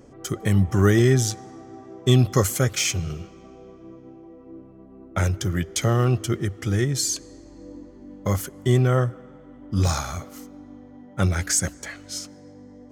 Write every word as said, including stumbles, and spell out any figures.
to embrace imperfection and to return to a place of inner love and acceptance.